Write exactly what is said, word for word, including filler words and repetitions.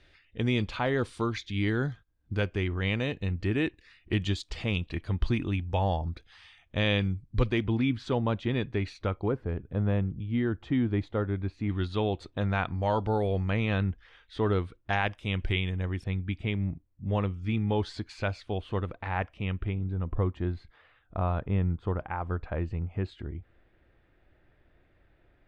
In the entire first year that they ran it and did it, it just tanked. It completely bombed. And but they believed so much in it, they stuck with it. And then year two, they started to see results, and that Marlboro Man sort of ad campaign and everything became one of the most successful sort of ad campaigns and approaches uh, in sort of advertising history.